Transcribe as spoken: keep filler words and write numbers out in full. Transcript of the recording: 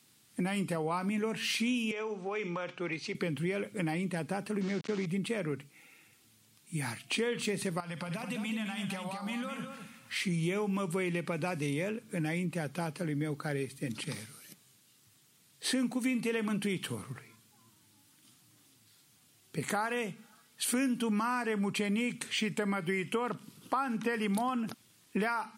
înaintea oamenilor și eu voi mărturisi pentru el înaintea Tatălui meu celui din ceruri. Iar cel ce se va lepăda de mine înaintea oamenilor, și eu mă voi lepăda de el înaintea Tatălui meu care este în ceruri. Sunt cuvintele Mântuitorului, pe care Sfântul Mare Mucenic și Tămăduitor Pantelimon le-a